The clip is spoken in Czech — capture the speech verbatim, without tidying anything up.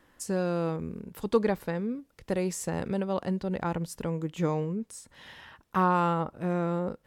s fotografem, který se jmenoval Anthony Armstrong Jones a uh,